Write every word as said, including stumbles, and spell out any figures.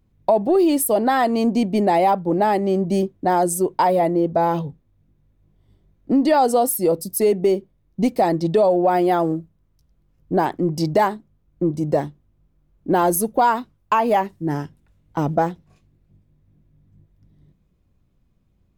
Ọ bụghị sọ naanị ndị bi na ya bụ naanị ndị na-azụ ahịa n'ebe ahụ. Ndị ọzọ si ọtụtụ ebe dịka ndịda ọwụwa anyanwụ na ndịda ndịda na-azụkwa ahịa na Aba.